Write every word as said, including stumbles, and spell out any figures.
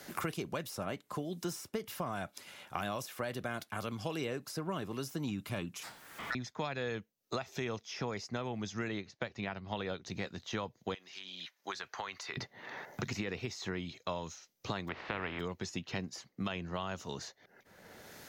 cricket website called the Spitfire. I asked Fred about Adam Hollioake's arrival as the new coach. He was quite a left field choice. No one was really expecting Adam Hollioake to get the job when he was appointed, because he had a history of playing with Surrey, who are obviously Kent's main rivals.